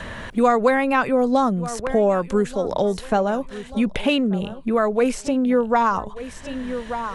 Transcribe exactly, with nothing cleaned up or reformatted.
You are wearing out your lungs, poor, brutal old fellow. You pain me. You are wasting your row.